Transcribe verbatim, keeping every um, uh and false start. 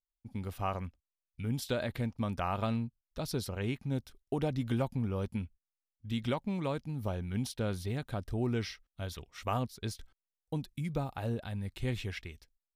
gefahren. Münster erkennt man daran, dass es regnet oder die Glocken läuten. Die Glocken läuten, weil Münster sehr katholisch, also schwarz ist, und überall eine Kirche steht.